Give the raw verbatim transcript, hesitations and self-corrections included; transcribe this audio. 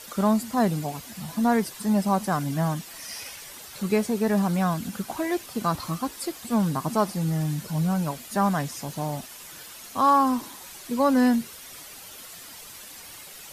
그런 스타일인 것 같아요. 하나를 집중해서 하지 않으면 두 개, 세 개를 하면 그 퀄리티가 다 같이 좀 낮아지는 경향이 없지 않아 있어서 아 이거는